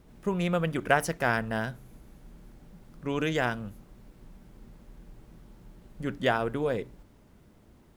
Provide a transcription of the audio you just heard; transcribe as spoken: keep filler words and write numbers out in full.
พรุ่งนี้มันเป็นหยุดราชการนะรู้หรือยังหยุดยาวด้วย